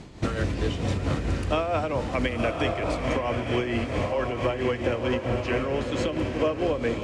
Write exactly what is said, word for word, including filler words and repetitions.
Air conditions or not? Uh, I don't. I mean, I think it's probably hard to evaluate that league in general to some level. I mean.